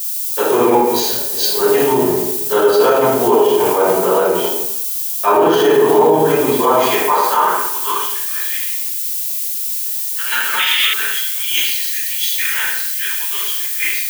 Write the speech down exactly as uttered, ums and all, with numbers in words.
который мог исполнить на разгадном творчестве Ивана Николаевича. А выше этого могут быть вообще постановки художественных произведений. Но нет, Василий Николаевич, не есть эстетическая разница или художественный критик.